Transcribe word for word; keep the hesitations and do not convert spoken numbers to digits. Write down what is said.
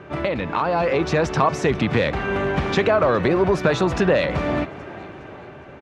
and an I I H S Top Safety Pick. Check out our available specials today.